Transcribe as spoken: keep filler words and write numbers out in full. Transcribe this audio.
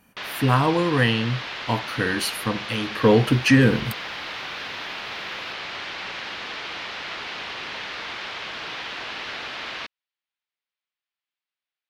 Flowering occurs from April to June.